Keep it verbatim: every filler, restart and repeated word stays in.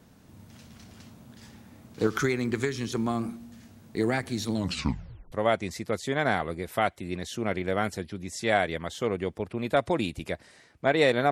They're creating divisions among the Iraqis along. Trovati in situazioni analoghe, fatti di nessuna rilevanza giudiziaria ma solo di opportunità politica, Maria Elena